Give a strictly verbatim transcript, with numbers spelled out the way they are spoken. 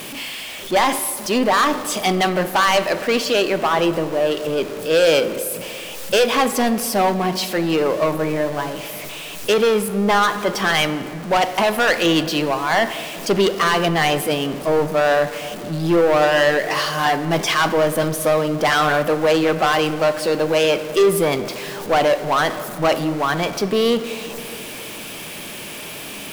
Yes, do that. And number five, appreciate your body the way it is. It has done so much for you over your life. It is not the time, whatever age you are, to be agonizing over your uh, metabolism slowing down, or the way your body looks, or the way it isn't what it wants, what you want it to be.